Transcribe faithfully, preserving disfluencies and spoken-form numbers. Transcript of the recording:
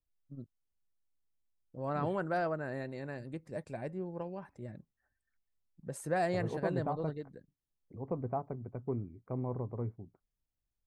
مم. وانا عموما بقى، وانا يعني انا جبت الاكل عادي وروحت يعني. بس بقى طب يعني القطط شغال لي الموضوع ده بتاعتك جدا. القطط بتاعتك بتاكل كم مره دراي فود؟